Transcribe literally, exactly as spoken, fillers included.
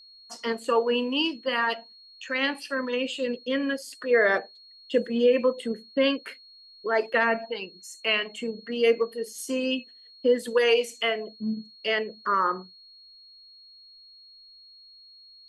And so we need that transformation in the spirit to be able to think like God thinks and to be able to see his ways and, and, um,